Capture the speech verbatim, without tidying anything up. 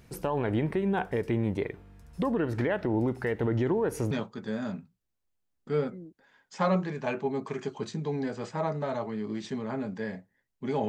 стал новинкой на этой неделе. Добрый взгляд и улыбка этого героя создали... 그 사람들이 날 보면 그렇게 거친 동네에서 살았나라고 의심을 하는데 우리가